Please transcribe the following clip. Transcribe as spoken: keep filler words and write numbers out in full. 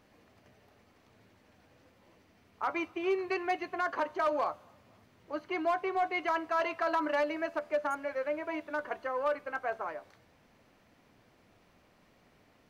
अभी तीन दिन में जितना खर्चा हुआ उसकी मोटी मोटी जानकारी कल हम रैली में सबके सामने दे देंगे, भाई इतना खर्चा हुआ और इतना पैसा आया।